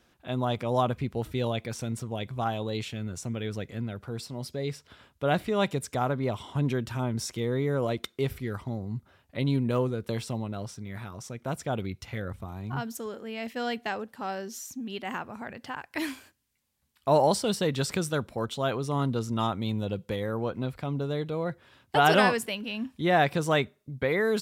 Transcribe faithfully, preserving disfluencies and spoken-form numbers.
And like a lot of people feel like a sense of like violation that somebody was like in their personal space. But I feel like it's got to be a hundred times scarier. Like if you're home and you know that there's someone else in your house, like that's got to be terrifying. Absolutely. I feel like that would cause me to have a heart attack. I'll also say just because their porch light was on does not mean that a bear wouldn't have come to their door. But That's I what I was thinking. Yeah, because like bears